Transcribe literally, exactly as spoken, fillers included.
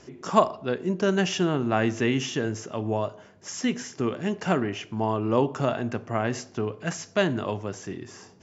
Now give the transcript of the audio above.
It called the Internationalizations Award seeks to encourage more local enterprise to expand overseas.